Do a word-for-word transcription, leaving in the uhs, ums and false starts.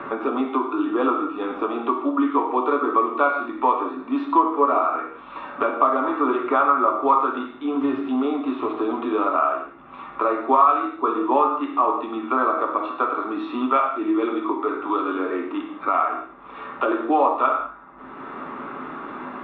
livello di finanziamento pubblico potrebbe valutarsi l'ipotesi di scorporare dal pagamento del canone la quota di investimenti sostenuti dalla RAI, tra i quali quelli volti a ottimizzare la capacità trasmissiva e il livello di copertura delle reti RAI. Tale quota